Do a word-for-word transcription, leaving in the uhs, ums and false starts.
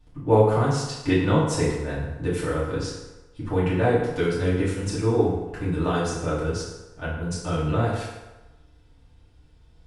But while Christ did not say to men, live for others, he pointed out that there was no difference at all between the lives of others and one's own life.